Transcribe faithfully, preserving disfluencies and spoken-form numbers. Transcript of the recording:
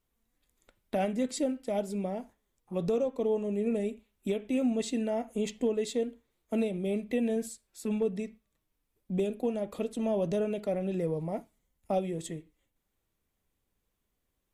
Transaction ચાર્જમાં વધારો કરવાનો નિર્ણય એટીએમ મશીનના ઇન્સ્ટોલેશન અને મેન્ટેનન્સ સંબંધિત બેંકોના ખર્ચમાં વધારાને કારણે લેવામાં આવ્યો છે।